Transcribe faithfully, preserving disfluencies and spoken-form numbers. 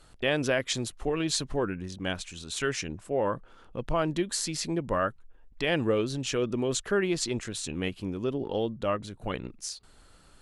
Dan's actions poorly supported his master's assertion, for, upon Duke's ceasing to bark, Dan rose and showed the most courteous interest in making the little old dog's acquaintance.